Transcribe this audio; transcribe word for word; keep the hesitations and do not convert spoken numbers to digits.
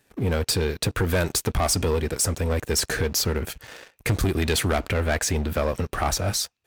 you know, to, to prevent the possibility that something like this could sort of completely disrupt our vaccine development process.